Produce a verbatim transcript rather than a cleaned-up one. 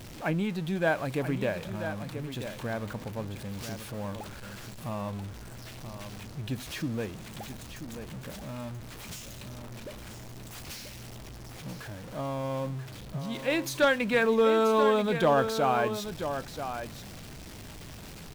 I need to do that like every day. Do that um, like every just day. grab a couple of other things before um, um, it gets too late. It gets too late. Okay. Um, okay. Um, yeah, it's starting to get a little on the dark sides. On the dark sides.